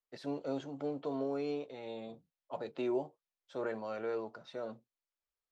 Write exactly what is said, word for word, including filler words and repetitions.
Es un, es un punto muy eh, objetivo sobre el modelo de educación.